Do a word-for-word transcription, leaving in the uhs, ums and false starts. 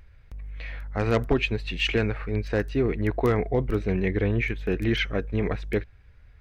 Озабоченности членов Инициативы никоим образом не ограничиваются лишь одним аспектом.